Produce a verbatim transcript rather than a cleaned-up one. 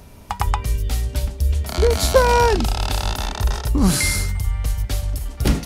Lütfen. Uf.